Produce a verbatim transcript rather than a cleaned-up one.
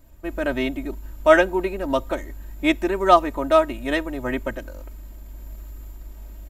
பெற வேண்டியும் பழங்குடியின மக்கள் இத்திருவிழாவை கொண்டாடி இறைவனை வழிபட்டனர்.